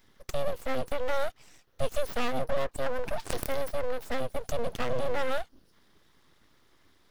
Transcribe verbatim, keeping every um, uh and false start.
तीन फ्राई करना है। देखिए सारे गुलाब जामुन को अच्छे तरह से हमने फ्राई करके निकाल लेना है।